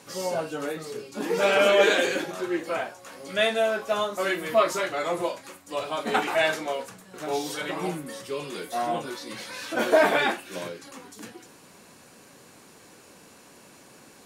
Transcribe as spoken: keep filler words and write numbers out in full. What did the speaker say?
Exaggeration. No, yeah, to be fair. Men are dancing. I mean, for fuck's sake, man, I've got like hardly any hairs on my balls anymore. John looks. John looks like.